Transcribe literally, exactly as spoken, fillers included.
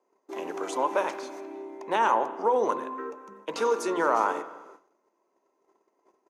and your personal effects. Now, roll in it until it's in your eye.